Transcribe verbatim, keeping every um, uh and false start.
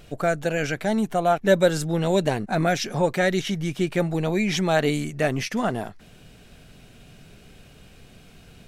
و کاتدرێژەکانی تەلاق لە بەرزبوونەوەدان. ئەمەش هۆکارێکی دیکەی کەمبوونەوەی ژمارەی دانیشتوانە.